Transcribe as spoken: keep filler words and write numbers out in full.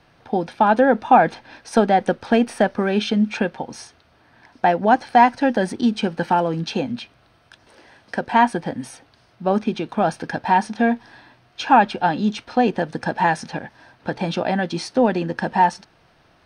pulled farther apart so that the plate separation triples. By what factor does each of the following change? Capacitance, voltage across the capacitor, charge on each plate of the capacitor, potential energy stored in the capacitor.